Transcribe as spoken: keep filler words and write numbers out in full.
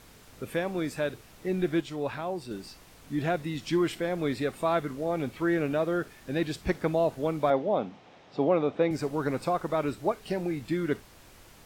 The families had individual houses. You'd have these Jewish families, you have five in one and three in another, and they just pick them off one by one. So one of the things that we're going to talk about is what can we do to